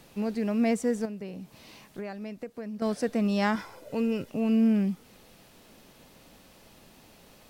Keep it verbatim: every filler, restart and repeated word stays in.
De unos meses donde realmente pues no se tenía un, un,